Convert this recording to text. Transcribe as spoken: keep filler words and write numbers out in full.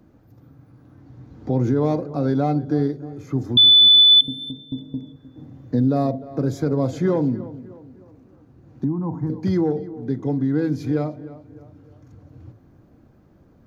por llevar adelante su futuro en la preservación de un objetivo de convivencia